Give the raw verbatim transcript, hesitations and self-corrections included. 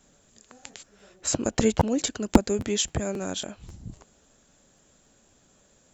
смотреть мультик наподобие шпионажа